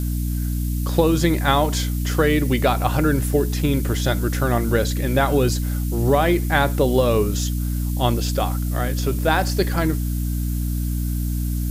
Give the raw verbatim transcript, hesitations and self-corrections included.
closing out trade, we got one hundred fourteen percent return on risk, and that was right at the lows on the stock. All right, so that's the kind of